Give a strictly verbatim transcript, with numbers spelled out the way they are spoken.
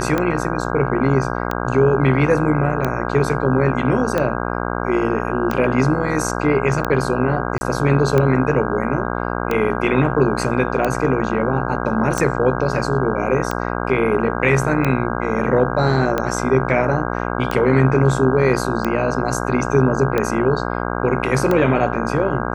y él se ve súper feliz. Yo, mi vida es muy mala, quiero ser como él. Y no, o sea, eh, el realismo es que esa persona está subiendo solamente lo bueno. Eh, tiene una producción detrás que lo lleva a tomarse fotos a esos lugares, que le prestan eh, ropa así de cara, y que obviamente no sube sus días más tristes, más depresivos, porque eso lo llama la atención.